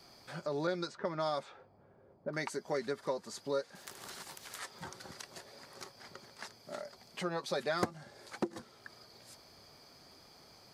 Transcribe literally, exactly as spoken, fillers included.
a limb that's coming off, that makes it quite difficult to split. All right, turn it upside down.